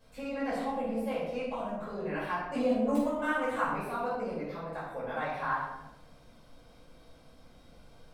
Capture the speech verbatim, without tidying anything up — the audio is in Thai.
ที่น่าจะชอบเป็นพิเศษที่ตอนกลางคืนเนี่ยนะคะเตียงนุ่มมากๆเลยค่ะไม่ทราบว่าเตียงเนี่ยทำมาจากขนอะไรคะ